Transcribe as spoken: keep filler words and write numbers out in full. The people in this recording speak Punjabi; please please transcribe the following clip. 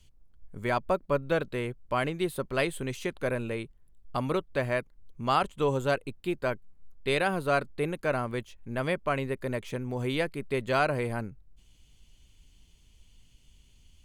ਵਿਆਪਕ ਪੱਧਰ ਤੇ ਪਾਣੀ ਦੀ ਸਪਲਾਈ ਸੁਨਿਸ਼ਚਿਤ ਕਰਨ ਲਈ ਅਮਰੁਤ ਤਹਿਤ ਮਾਰਚ ਦੋ ਹਜ਼ਾਰ ਇੱਕੀ ਤੱਕ ਤੇਰਾਂ ਹਜ਼ਾਰ ਤਿੰਨ ਘਰਾਂ ਵਿੱਚ ਨਵੇਂ ਪਾਣੀ ਦੇ ਕਨੈਕਸ਼ਨ ਮੁਹੱਈਆ ਕੀਤੇ ਜਾ ਰਹੇ ਹਨ।